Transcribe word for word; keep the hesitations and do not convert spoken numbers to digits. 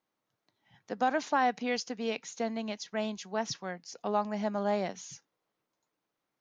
The butterfly appears to be extending its range westwards along the Himalayas.